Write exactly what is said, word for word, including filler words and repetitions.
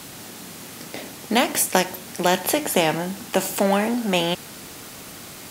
Next, let's examine the foreign main